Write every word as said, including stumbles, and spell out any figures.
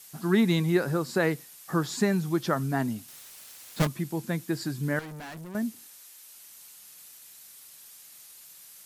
reading, he'll, he'll say, her sins which are many. Some people think this is Mary Magdalene.